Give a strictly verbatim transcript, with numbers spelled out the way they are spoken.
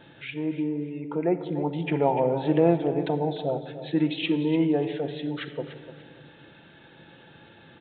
J'ai des collègues qui m'ont dit que leurs euh, élèves avaient tendance à sélectionner et à effacer ou je sais pas.